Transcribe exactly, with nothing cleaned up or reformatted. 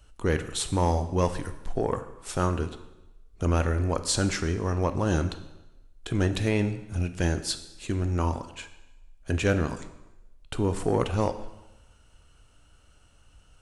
great or small, wealthy or poor, found it, no matter in what century or in what land, to maintain and advance human knowledge, and generally, to afford help.